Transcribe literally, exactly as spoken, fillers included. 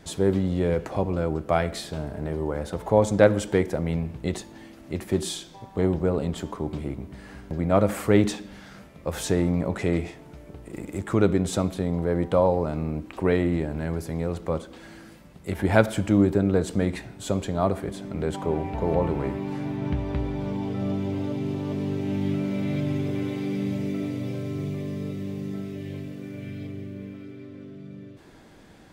It's very uh, popular with bikes uh, and everywhere. So of course, in that respect, I mean, it it fits very well into Copenhagen. We're not afraid of saying, okay, it could have been something very dull and grey and everything else, but if we have to do it, then let's make something out of it and let's go go all the way.